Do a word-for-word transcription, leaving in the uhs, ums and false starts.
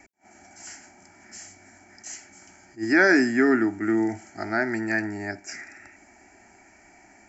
я ее люблю она меня нет